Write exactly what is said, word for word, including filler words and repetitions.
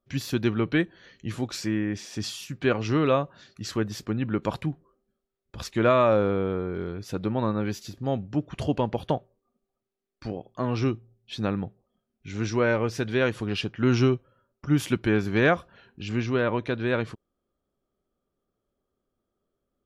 puisse se développer, il faut que ces, ces super jeux là, ils soient disponibles partout. Parce que là, euh, ça demande un investissement beaucoup trop important pour un jeu finalement. Je veux jouer à R E sept V R, il faut que j'achète le jeu plus le P S V R. Je veux jouer à R E quatre V R, il faut